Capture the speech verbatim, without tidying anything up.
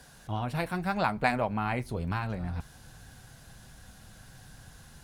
อ๋อใช่ข้างๆหลังแปลงดอกไม้สวยมากเลยนะครับ